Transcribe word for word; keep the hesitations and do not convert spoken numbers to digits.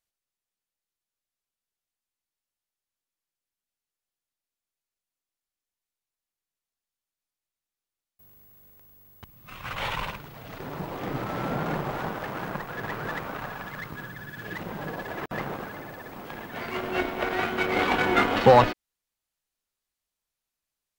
Fourth.